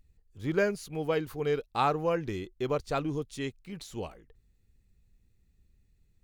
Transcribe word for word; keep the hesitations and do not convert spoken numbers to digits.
Reliance mobile ফোনের আর ওয়ার্ল্ডে এবার চালু হচ্ছে কিডস ওয়ার্ল্ড